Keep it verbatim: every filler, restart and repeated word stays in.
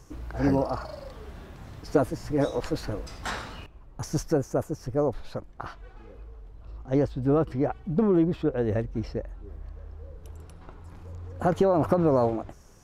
anigoo ah statistical officer assistant statistical officer ah ayaa toddobaadkii dib loogu soo celiyay halkiisa halkii waan ka bilaabnay